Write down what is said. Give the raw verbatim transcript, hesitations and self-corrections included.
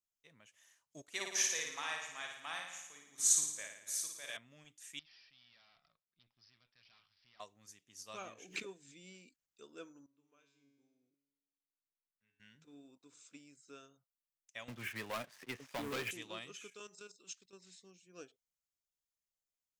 É, mas o que eu gostei mais, mais, mais foi o Super. O Super é muito fixe e ah, inclusive até já revi alguns Pá, episódios. o que eu vi, eu lembro-me do Majin Buu, Uhum. do, do Freeza. É um dos vilões. O Esses que são eu, dois sim, os, os que eu vilões. estou a dizer, os que eu estou a dizer são os vilões.